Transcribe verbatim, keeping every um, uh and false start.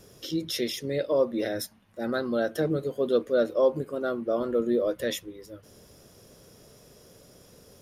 کی چشمه آبی هست و من مرتب نوک خود را پر از آب می کنم و آن را روی آتش می ریزم.